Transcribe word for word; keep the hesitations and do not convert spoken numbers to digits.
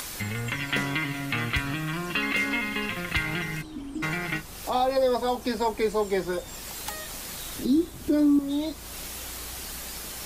あ、ありがとうございます。 OK です OK です OK です。一旦に